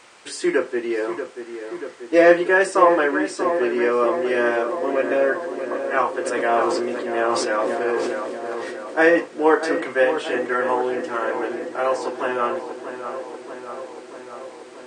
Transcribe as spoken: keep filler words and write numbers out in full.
Suit up video. Yeah, if you guys saw my recent video, um, yeah, one of the outfits I got was a Mickey Mouse outfit. I wore it to a convention during Halloween time, and I also plan on